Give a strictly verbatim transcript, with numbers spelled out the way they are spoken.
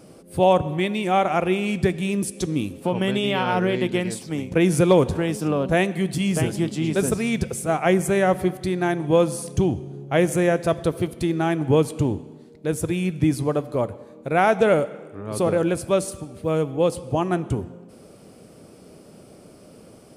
For many are arrayed against me. For many are arrayed against me. Praise the Lord. Praise the Lord. Thank you, Jesus. Thank you, Jesus. Let's read Isaiah fifty-nine verse two. Isaiah chapter fifty-nine verse two. Let's read this word of God. Rather, Rather. sorry, let's verse, uh, verse one and two.